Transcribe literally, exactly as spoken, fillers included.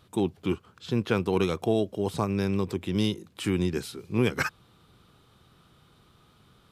こうとしんちゃんと俺が高校さんねんの時に中にですのやが